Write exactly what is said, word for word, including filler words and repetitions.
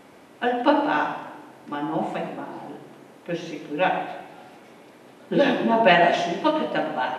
El papà, ma no fai mal, t'ho assicurat. L'Anna Bela sí que te'n va.